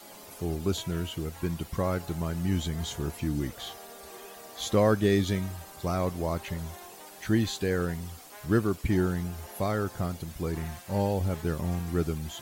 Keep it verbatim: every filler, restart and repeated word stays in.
faithful listeners who have been deprived of my musings for a few weeks. Stargazing, cloud watching, tree staring, river peering, fire contemplating, all have their own rhythms